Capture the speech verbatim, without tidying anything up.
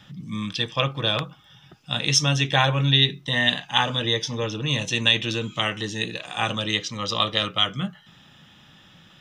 चाहिँ फरक कुरा हो यसमा चाहिँ कार्बनले त्यहाँ आरमा रिएक्सन गर्छ भने यहाँ चाहिँ नाइट्रोजन पार्टले चाहिँ आरमा रिएक्सन गर्छ अल्काइल पार्टमा